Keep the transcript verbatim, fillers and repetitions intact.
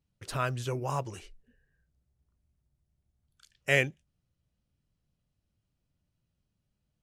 Times are wobbly. And